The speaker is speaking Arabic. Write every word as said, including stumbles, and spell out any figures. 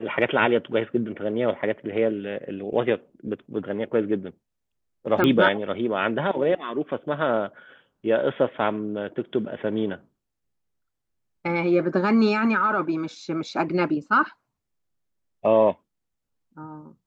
الحاجات العاليه كويس جدا تغنيها، والحاجات اللي هي اللي واطيه بتغنيها كويس جدا. رهيبه يعني، رهيبه. عندها اغنيه معروفه اسمها يا قصص عم تكتب اسامينا. آه هي بتغني يعني عربي، مش مش اجنبي، صح؟ اه اه